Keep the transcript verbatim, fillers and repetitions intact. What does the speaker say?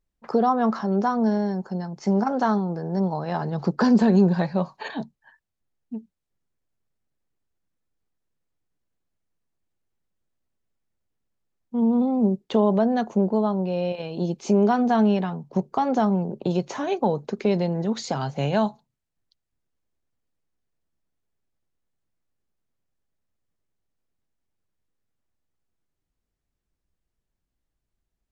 그러면 간장은 그냥 진간장 넣는 거예요? 아니면 국간장인가요? 음, 저 맨날 궁금한 게, 이 진간장이랑 국간장, 이게 차이가 어떻게 되는지 혹시 아세요?